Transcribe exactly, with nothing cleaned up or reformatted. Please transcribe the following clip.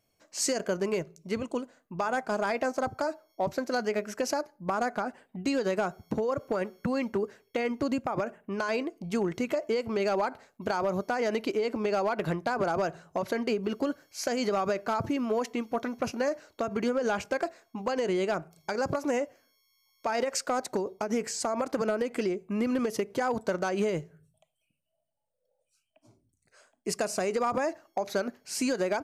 Share कर देंगे। जी बिल्कुल, बारह का राइट आंसर आपका ऑप्शन चला जाएगा किसके साथ, बारह का डी हो जाएगा four point two into ten to the power nine joule. ठीक है, एक मेगावाट बराबर होता है, यानी कि एक मेगावाट घंटा बराबर। ऑप्शन डी बिल्कुल सही जवाब है। काफी मोस्ट इंपॉर्टेंट प्रश्न है, तो आप वीडियो में लास्ट तक बने रहिएगा। अगला प्रश्न है, पायरेक्स कांच को अधिक सामर्थ्य बनाने के लिए निम्न में से क्या उत्तरदायी है। इसका सही जवाब है ऑप्शन सी हो जाएगा